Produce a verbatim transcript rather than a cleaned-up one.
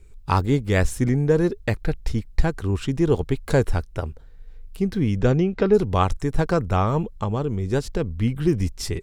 আগে গ্যাস সিলিণ্ডারের একটা ঠিকঠাক রসিদের অপেক্ষায় থাকতাম, কিন্তু ইদানিংকালের বাড়তে থাকা দাম আমার মেজাজটা বিগড়ে দিচ্ছে।